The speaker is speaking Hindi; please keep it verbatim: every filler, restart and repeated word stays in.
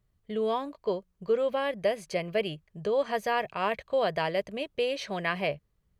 लुऔंग को गुरुवार दस जनवरी, दो हजार आठ को अदालत में पेश होना है।